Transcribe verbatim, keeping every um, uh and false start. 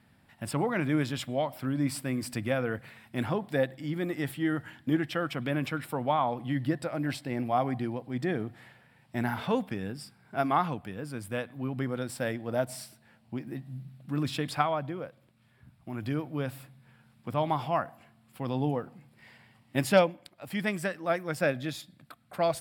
And so what we're going to do is just walk through these things together and hope that even if you're new to church or been in church for a while, you get to understand why we do what we do. And our hope is, uh, my hope is, is that we'll be able to say, well, that's, we, it really shapes how I do it. I want to do it with, with all my heart for the Lord. And so a few things that, like I said, just cross